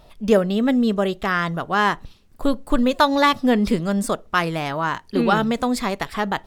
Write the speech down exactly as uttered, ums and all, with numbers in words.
เดี๋ยวนี้มันมีบริการแบบว่าคุณคุณไม่ต้องแลกเงินถือเงินสดไปแล้วอะหรือว่าไม่ต้องใช้แต่แค่บัตร